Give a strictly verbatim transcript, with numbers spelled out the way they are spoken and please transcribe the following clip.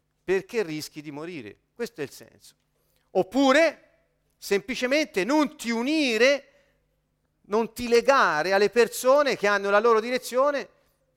perché rischi di morire. Questo è il senso. Oppure semplicemente non ti unire, non ti legare alle persone che hanno la loro direzione